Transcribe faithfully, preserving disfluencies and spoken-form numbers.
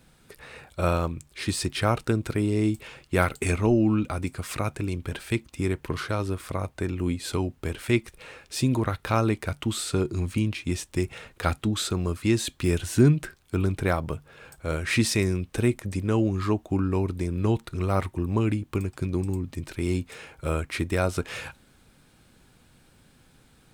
Uh, și se ceartă între ei, iar eroul, adică fratele imperfect, îi reproșează fratelui său perfect: singura cale ca tu să învingi este ca tu să mă vezi pierzând, îl întreabă. Uh, și se întrec din nou în jocul lor de not în largul mării, până când unul dintre ei uh, cedează.